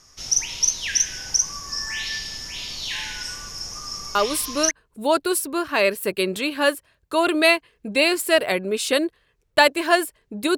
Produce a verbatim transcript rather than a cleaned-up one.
آوُس بہٕ ووتُس بہٕ ہایر سیکنڈری حظ کوٚر مےٚ دیوسر ایڈمِشن تتہِ حظ دیُت۔